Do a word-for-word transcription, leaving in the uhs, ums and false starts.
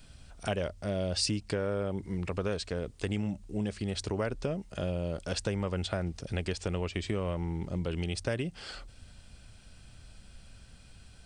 Ara, eh, sí que, repeteix, que tenim una finestra oberta, eh, estem avançant en aquesta negociació amb, amb el Ministeri,